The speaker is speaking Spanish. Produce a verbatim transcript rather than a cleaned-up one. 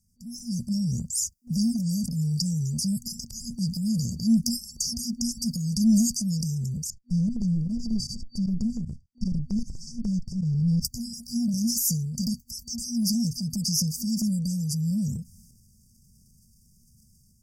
Brilliant minds, very lovely diamonds are independently graded and guaranteed identical to natural diamonds. However, what is it to do? Go to big high dot com and explain how to listen that it fifty times off your purchase of five hundred dollars or more.